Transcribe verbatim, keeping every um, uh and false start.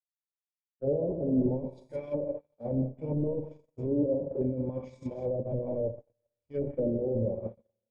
Born in Moscow, Antonov grew up in a much smaller town of Kirkonova.